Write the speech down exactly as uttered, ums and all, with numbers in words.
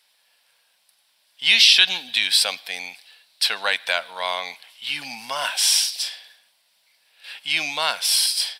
You shouldn't do something to right that wrong. You must. You must.